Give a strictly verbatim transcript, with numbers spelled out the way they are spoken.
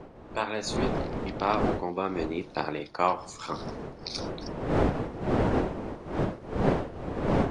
Par la suite, il prit part aux combats menés par les corps francs.